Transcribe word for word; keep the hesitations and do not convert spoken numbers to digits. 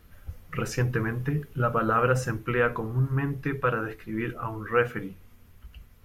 Recientemente, la palabra se emplea comúnmente para describir a un referee.